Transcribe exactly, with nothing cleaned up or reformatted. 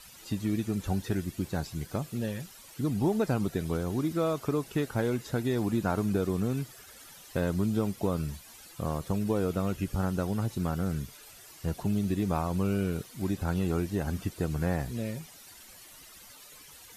지지율이 좀 정체를 빚고 있지 않습니까? 네. 이건 무언가 잘못된 거예요. 우리가 그렇게 가열차게 우리 나름대로는 문정권, 어, 정부와 여당을 비판한다고는 하지만은 국민들이 마음을 우리 당에 열지 않기 때문에 네.